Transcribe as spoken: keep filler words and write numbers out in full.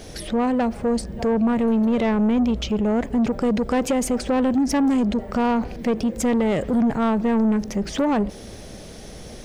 sexual a fost o mare uimire a medicilor, pentru că educația sexuală nu înseamnă a educa fetițele în a avea un act sexual.